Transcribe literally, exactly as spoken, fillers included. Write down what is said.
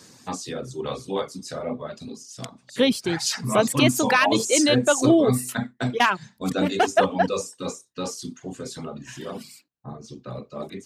hast du ja so oder so als Sozialarbeiter. Das ist ja einfach so. Richtig, sonst gehst du gar nicht in den Beruf. Ja. Und dann geht es darum, das, das, das zu professionalisieren. Also da, da geht es